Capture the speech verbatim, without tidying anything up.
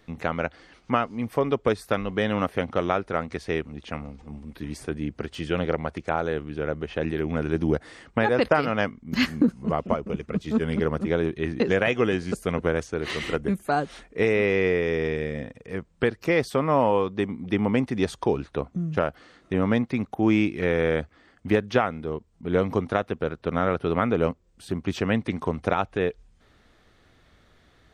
in camera, ma in fondo poi stanno bene una a fianco all'altra, anche se diciamo dal punto di vista di precisione grammaticale bisognerebbe scegliere una delle due, ma in ma realtà perché? non è ma poi quelle precisioni grammaticali, le regole esistono per essere contraddette. Infatti. E, e perché sono dei, dei momenti di ascolto, mm. cioè dei momenti in cui eh, viaggiando le ho incontrate, per tornare alla tua domanda, le ho semplicemente incontrate